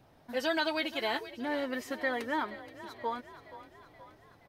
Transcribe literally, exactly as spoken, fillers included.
Is there another way to get in? No, you have to sit there like them. Just pull in.